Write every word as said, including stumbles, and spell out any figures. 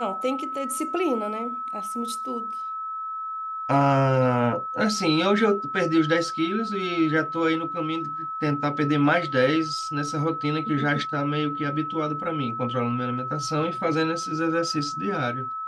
Não, tem que ter disciplina, né? Acima de tudo. Ah, assim, hoje eu perdi os dez quilos e já estou aí no caminho de tentar perder mais dez nessa rotina que já está meio que habituada para mim, controlando minha alimentação e fazendo esses exercícios diários.